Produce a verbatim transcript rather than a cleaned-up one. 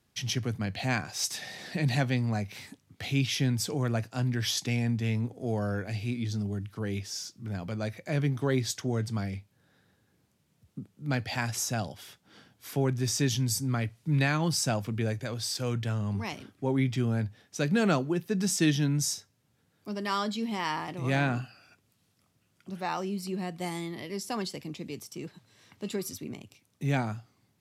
relationship with my past and having like patience or like understanding, or I hate using the word grace now, but like having grace towards my my past self for decisions my now self would be like, that was so dumb. Right. What were you doing? It's like, no, no, with the decisions. Or the knowledge you had. Or yeah. the values you had then. There's so much that contributes to the choices we make. Yeah.